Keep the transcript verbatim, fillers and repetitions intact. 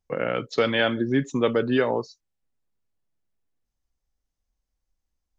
äh, zu ernähren. Wie sieht's denn da bei dir aus?